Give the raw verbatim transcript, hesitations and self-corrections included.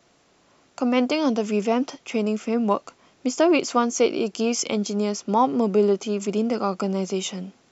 commenting on the revamped training framework Mister Ritzwan said it gives engineers more mobility within the organisation